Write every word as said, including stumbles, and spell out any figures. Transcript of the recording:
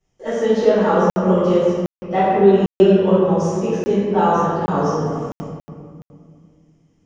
essential housing projects that will yield almost sixteen thousand houses.